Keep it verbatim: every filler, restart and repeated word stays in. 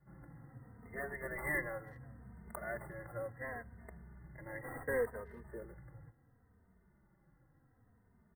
You guys are gonna hear it, but I sure as hell can. And I sure as hell can feel it.